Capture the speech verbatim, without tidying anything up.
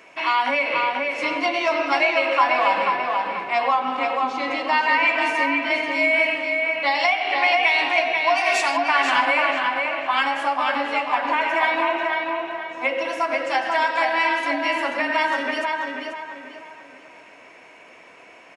आहे सिंधनी जो करे ॾेखारियो आहे ऐं उहा ख़ुशी जी ॻाल्हि आहे कि सिंध जे टैलेंट में कंहिंखे कोई शंका नाहे पाण सभु हाणे जे इकट्ठा थिया आहियूं हेतिरो सभु चर्चा कंदा आहियूं सिंधी सभ्यता सिंधी